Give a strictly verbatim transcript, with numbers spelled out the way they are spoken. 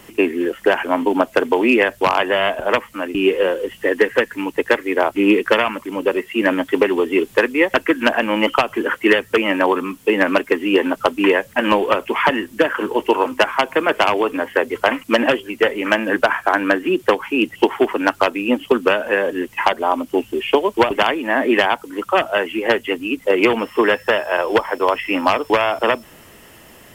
لإصلاح المنظومة التربوية وعلى رفضنا للاستهدافات المتكررة لكرامة المدرسين من قبل وزير التربية. أكدنا أن نقاط الاختلاف بيننا وبين المركزية النقابية أنه تحل داخل الأطر متاعها كما تعودنا سابقا، من أجل دائما البحث عن مزيد توحيد صفوف النقابيين صلب الاتحاد العام التونسي للشغل. ودعينا إلى عقد لقاء جهاد جديد يوم الثلاثاء واحد وعشرين مارس وتربى